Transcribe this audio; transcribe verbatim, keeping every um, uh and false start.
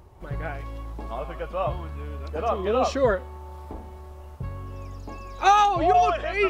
My guy. Oh, I think that's up. Oh, dude, that's get up, a little get up. short. Oh, oh you okay?